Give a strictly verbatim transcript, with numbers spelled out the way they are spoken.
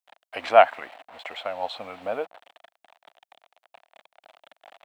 Exactly, Mister Samuelson admitted.